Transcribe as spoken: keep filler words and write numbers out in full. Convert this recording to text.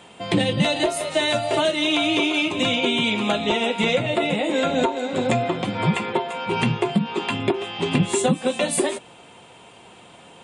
तेरे रिश्ते फरीदी मले जेरे सुख दे